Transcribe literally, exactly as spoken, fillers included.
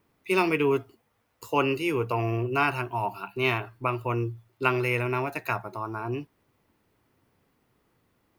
พี่ลองไปดูคนที่อยู่ตรงหน้าทางออกอะเนี่ยบางคนลังเลแล้วนะว่าจะกลับอะตอนนั้น